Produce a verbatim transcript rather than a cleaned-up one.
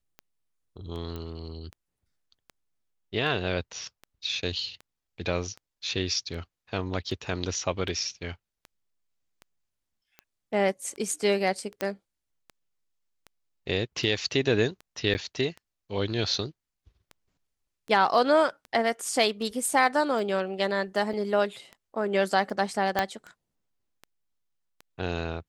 Hmm, yani evet şey biraz şey istiyor. Hem vakit hem de sabır istiyor. Evet, istiyor gerçekten. E, T F T dedin. T F T oynuyorsun. Ya onu evet şey bilgisayardan oynuyorum genelde. Hani LOL oynuyoruz arkadaşlarla daha çok.